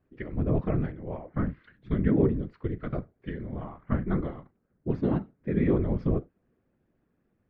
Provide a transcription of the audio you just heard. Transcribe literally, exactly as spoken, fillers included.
っていうかまだわからないのは、はい、その料理の作り方っていうのは、はい、なんか教わってるような教わっ